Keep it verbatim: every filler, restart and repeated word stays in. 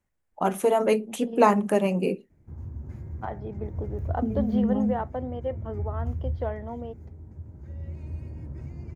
और फिर हम एक ट्रिप जी प्लान करेंगे। हाँ जी, बिल्कुल बिल्कुल। अब तो जीवन हम्म। व्यापन मेरे भगवान के चरणों में